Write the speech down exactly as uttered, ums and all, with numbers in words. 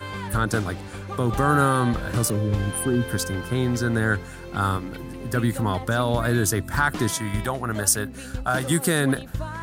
content like Bo Burnham, Hillsong Free, Christine Cane's in there, um, W. Kamau Bell. It is a packed issue. You don't want to miss it. Uh, you can